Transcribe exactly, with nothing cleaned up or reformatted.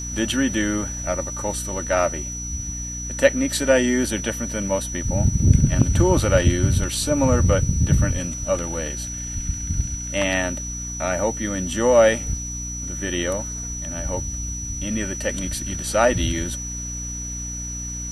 didgeridoo out of a coastal agave. The techniques that I use are different than most people, and the tools that I use are similar but different in other ways. And I hope you enjoy the video, and I hope any of the techniques that you decide to use